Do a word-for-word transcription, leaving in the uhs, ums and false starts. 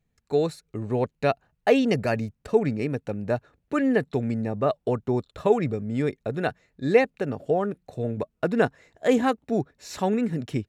Coast ꯔꯣꯗꯇ ꯑꯩꯅ ꯒꯥꯔꯤ ꯊꯧꯔꯤꯉꯩ ꯃꯇꯝꯗ ꯄꯨꯟꯅ ꯇꯣꯡꯃꯤꯟꯅꯕ ꯑꯣꯇꯣ ꯊꯧꯔꯤꯕ ꯃꯤꯑꯣꯏ ꯑꯗꯨꯅ ꯂꯦꯞꯇꯅ ꯍꯣꯔꯟ ꯈꯣꯡꯕ ꯑꯗꯨꯅ ꯑꯩꯍꯥꯛꯄꯨ ꯁꯥꯎꯅꯤꯡꯍꯟꯈꯤ ꯫